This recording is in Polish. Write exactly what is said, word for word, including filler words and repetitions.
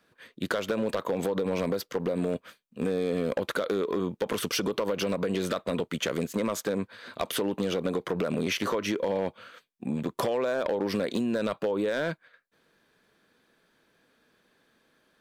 i każdemu taką wodę można bez problemu yy, odka- yy, po prostu przygotować, że ona będzie zdatna do picia, więc nie ma z tym absolutnie żadnego problemu. Jeśli chodzi o kolę, o różne inne napoje,